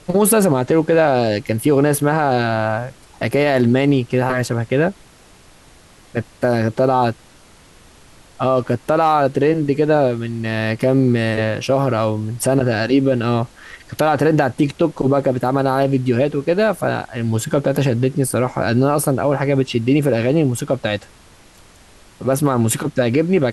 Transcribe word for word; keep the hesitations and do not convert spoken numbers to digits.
موسى سمعت له كده، كان في اغنيه اسمها حكايه الماني كده، حاجه شبه كده. كانت كانت طالعه. اه كانت طالعه ترند كده من آه، كام آه، شهر او من سنه تقريبا. اه كانت طالعه ترند على التيك توك، وبقى كانت بتعمل عليها فيديوهات وكده، فالموسيقى بتاعتها شدتني الصراحه، لان انا اصلا اول حاجه بتشدني في الاغاني الموسيقى بتاعتها. بسمع الموسيقى بتعجبني.